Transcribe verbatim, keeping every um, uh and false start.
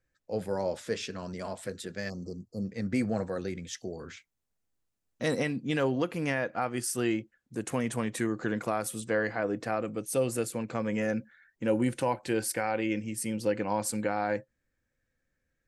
overall efficient on the offensive end and, and, and be one of our leading scorers. And, and, you know, looking at obviously the twenty twenty-two recruiting class was very highly touted, but so is this one coming in. You know, we've talked to Scotty and he seems like an awesome guy.